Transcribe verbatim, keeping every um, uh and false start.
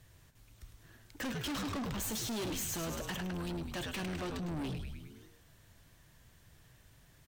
Cliciwch o gwmpas y llun isod er mwyn darganfod mwy.